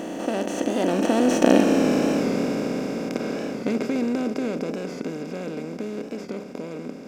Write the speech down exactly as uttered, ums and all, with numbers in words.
sköts genom fönster. En kvinna dödades i Vällingby i Stockholm